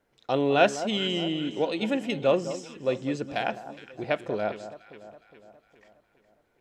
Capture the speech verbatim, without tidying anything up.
Unless he... Well, even if he does, like, use a path, we have collapsed.